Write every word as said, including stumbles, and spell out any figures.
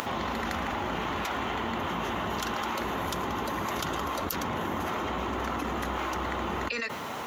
In a